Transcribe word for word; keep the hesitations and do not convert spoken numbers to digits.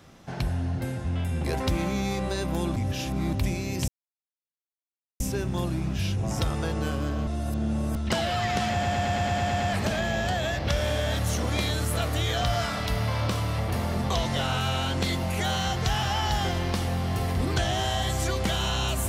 Jer ti me voliš i ti se moliš za mene. Neću izdati ja Boga nikada, neću ga